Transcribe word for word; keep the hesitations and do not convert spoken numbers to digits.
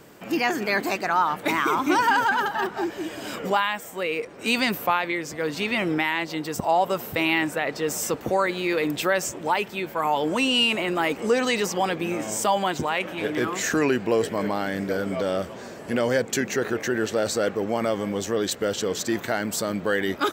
He doesn't dare take it off now. Lastly, even five years ago, did you even imagine just all the fans that just support you and dress like you for Halloween and like literally just want to be so much like you? It, you know? It truly blows my mind. And, uh, you know, we had two trick-or-treaters last night, but one of them was really special. Steve Keim's son, Brady.